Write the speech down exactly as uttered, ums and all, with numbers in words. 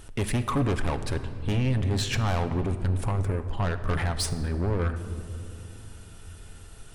If he could have helped it, he and his child would have been farther apart perhaps than they were.